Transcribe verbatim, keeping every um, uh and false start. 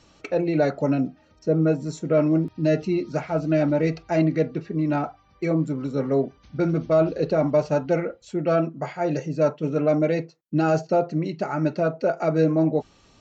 ቀሊል ኣይኮነን ዘመዝ ሱዳን ነቲ ዝሓዝና መሬት ኣይንገድፍኒና እዮም ዝብሉ ዘለው ብምባል እቲ ኣምባሳደር ሱዳን ብሓይሊ ሒዛቶ ዘላ መሬት ንኣስታት ሚእቲ ዓመታት ኣብ መንጎ